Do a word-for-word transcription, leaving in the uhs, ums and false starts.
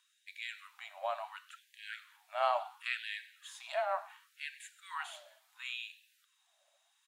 again will be one over two pi now ln C R, and of course the